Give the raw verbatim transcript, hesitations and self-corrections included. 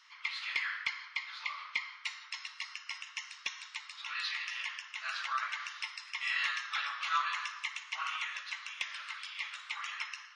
Stand here. Just look. So it is hand in hand. That's where I, and I don't count it. One hand, a two hand, a three hand, a four hand.